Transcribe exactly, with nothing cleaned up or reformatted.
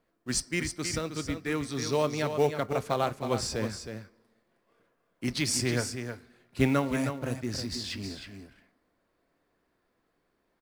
O Espírito Santo de Deus usou a minha boca para falar com você e dizer que não é para desistir.